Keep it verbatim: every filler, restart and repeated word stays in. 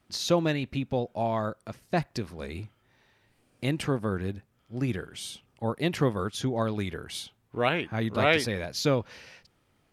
so many people are effectively introverted leaders or introverts who are leaders. Right. How you'd like right. to say that. So